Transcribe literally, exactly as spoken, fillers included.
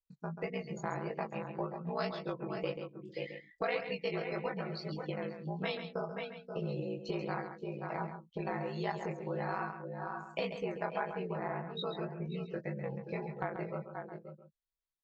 bastante necesaria también por nuestro criterio. Por el criterio que, bueno, si en algún momento eh, llega a que la I A se pueda en cierta parte igualar a nosotros, pues listo, tendremos que buscar de pronto